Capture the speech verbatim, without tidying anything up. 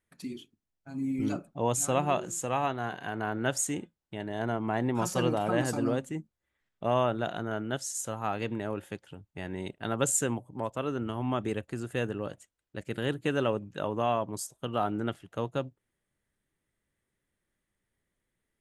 كتير يعني. مم. لا هو يعني الصراحة عندي الصراحة أنا أنا عن نفسي، يعني أنا مع إني حاسك معترض عليها متحمس عنها. دلوقتي. اه لا، انا عن نفسي الصراحه عجبني اول فكره، يعني انا بس مق- معترض ان هما بيركزوا فيها دلوقتي. لكن غير كده لو الاوضاع مستقره عندنا في الكوكب.